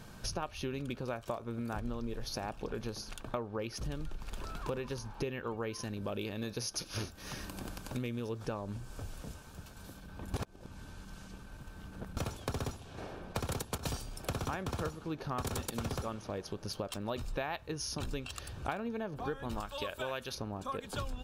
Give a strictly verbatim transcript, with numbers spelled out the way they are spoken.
stopped shooting because I thought that the nine millimeter sap would have just erased him, but it just didn't erase anybody, and it just made me look dumb. I'm perfectly confident in these gunfights with this weapon. Like, that is something... I don't even have grip unlocked yet. Well, I just unlocked it.